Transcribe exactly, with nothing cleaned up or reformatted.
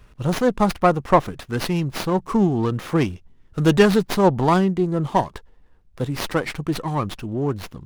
But as they passed by the prophet they seemed so cool and free, and the desert so blinding and hot, that he stretched up his arms towards them,